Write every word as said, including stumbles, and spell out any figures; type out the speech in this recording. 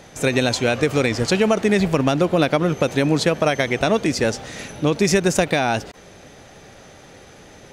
Estrella en la ciudad de Florencia. Soy yo Martínez informando con la Cámara del Patria Murcia para Caquetá Noticias. Noticias destacadas.